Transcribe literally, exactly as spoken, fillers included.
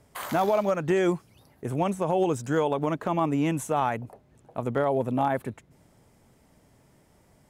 Now what I'm going to do is once the hole is drilled, I'm going to come on the inside of the barrel with a knife to